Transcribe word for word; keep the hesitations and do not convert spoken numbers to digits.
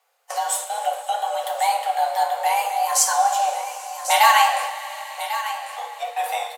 Estamos tudo, tudo muito bem, tudo andando bem, e a saúde melhor ainda, melhor ainda. Perfeito.